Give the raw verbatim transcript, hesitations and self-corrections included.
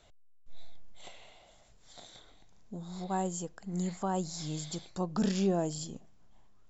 увазик нива ездит по грязи